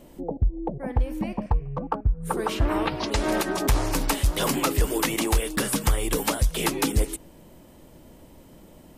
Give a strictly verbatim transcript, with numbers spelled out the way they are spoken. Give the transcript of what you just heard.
Prolific, fresh out. Tamma vya mubiri weka smile make minute.